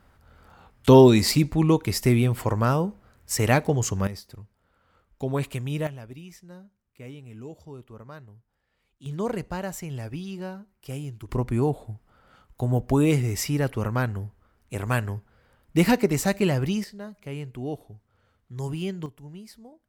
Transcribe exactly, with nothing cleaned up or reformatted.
Todo discípulo que esté bien formado será como su maestro. ¿Cómo es que miras la brizna que hay en el ojo de tu hermano y no reparas en la viga que hay en tu propio ojo? ¿Cómo puedes decir a tu hermano, hermano, deja que te saque la brizna que hay en tu ojo, no viendo tú mismo